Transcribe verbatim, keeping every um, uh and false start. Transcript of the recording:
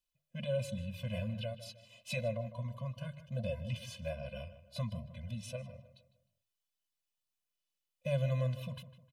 hur deras liv förändrats sedan de kom i kontakt med den livslära som boken visar mot. Även om man fort-